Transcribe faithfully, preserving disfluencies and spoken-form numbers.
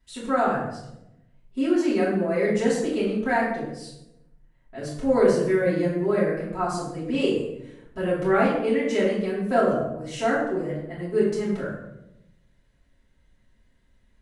surprised. He was a young lawyer just beginning practice. As poor as a very young lawyer can possibly be, but a bright, energetic young fellow with sharp wit and a good temper.